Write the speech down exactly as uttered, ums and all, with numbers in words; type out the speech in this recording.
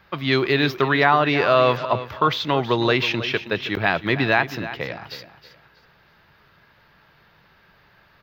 of you, it is the reality of a personal relationship that you have. Maybe that's in chaos.